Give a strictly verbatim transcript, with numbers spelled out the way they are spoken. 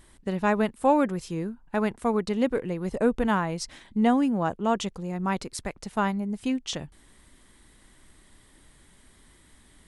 that if I went forward with you, I went forward deliberately with open eyes, knowing what, logically, I might expect to find in the future.